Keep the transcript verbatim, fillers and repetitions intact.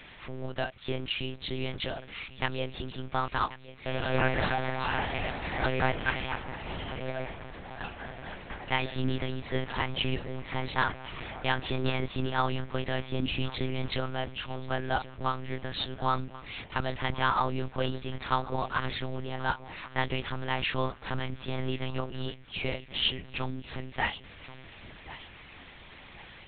服务的先驱志愿者。下面请听报道。在悉尼的一次餐具午餐上，两千年悉尼奥运会的先驱志愿者们重温了往日的时光。他们参加奥运会已经超过二十五年了，但对他们来说，他们建立的友谊却始终存在。